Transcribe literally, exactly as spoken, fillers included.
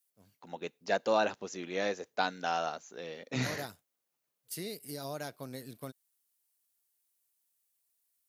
como que ya todas las posibilidades están dadas. Eh. Ahora, sí, y ahora con el... Con